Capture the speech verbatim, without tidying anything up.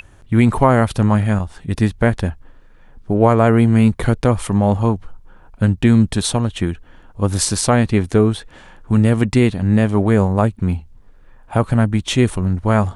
You inquire after my health. It is better. But while I remain cut off from all hope, and doomed to solitude, or the society of those who never did and never will like me, how can I be cheerful and well?